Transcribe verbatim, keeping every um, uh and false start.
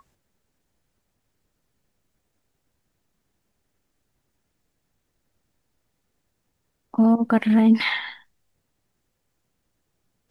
Oh, keren.